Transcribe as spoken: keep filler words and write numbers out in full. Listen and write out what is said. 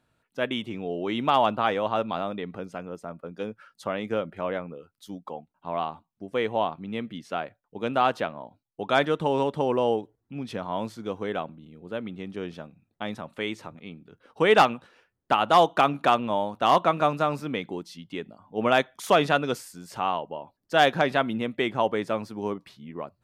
在力挺我，我一骂完他以后，他马上连喷三颗三分，跟传了一颗很漂亮的助攻。好啦，不废话，明天比赛，我跟大家讲哦，我刚才就偷偷透露，目前好像是个灰狼迷，我在明天就很想按一场非常硬的灰狼。打到刚刚哦，打到刚刚这样是美国几点啊？我们来算一下那个时差好不好？再来看一下明天背靠背这样是不是会疲软？